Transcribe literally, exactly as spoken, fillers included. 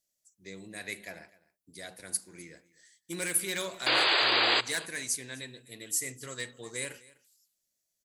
de una década ya transcurrida. Y me refiero a lo ya tradicional en, en el centro de poder